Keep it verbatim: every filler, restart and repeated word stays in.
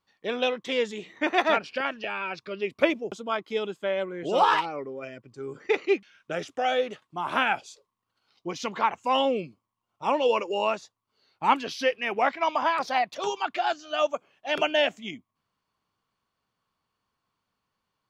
in a little tizzy, trying to strategize because these people, somebody killed his family or something. What? I don't know what happened to him. They sprayed my house with some kind of foam. I don't know what it was. I'm just sitting there working on my house. I had two of my cousins over and my nephew.